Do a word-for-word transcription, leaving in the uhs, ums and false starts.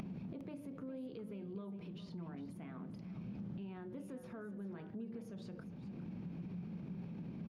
It basically is a low-pitched snoring sound, and this is heard when like mucus or secretion